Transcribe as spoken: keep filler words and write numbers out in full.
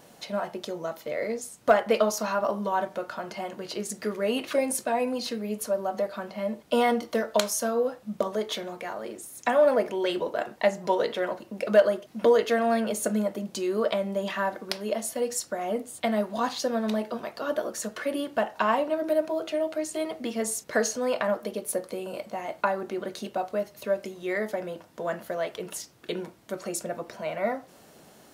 channel. I think you'll love theirs. But they also have a lot of book content, which is great for inspiring me to read, so I love their content. And they're also bullet journal galleys. I don't want to like label them as bullet journal people, but like bullet journaling is something that they do, and they have really aesthetic spreads, and I watch them and I'm like, oh my god, that looks so pretty. But I've never been a bullet journal person because personally I don't think it's something that I would be able to keep up with throughout the year if I made one for like in, in replacement of a planner.